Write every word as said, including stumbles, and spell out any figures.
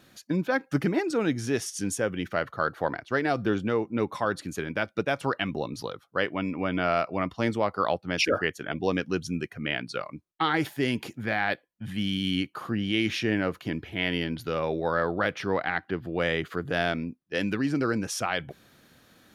In fact, the command zone exists in seventy-five card formats. Right now, there's no no cards considered in that, but that's where emblems live, right? When when uh, when a Planeswalker ultimates sure. and creates an emblem, it lives in the command zone. I think that the creation of companions, though, were a retroactive way for them, and the reason they're in the sideboard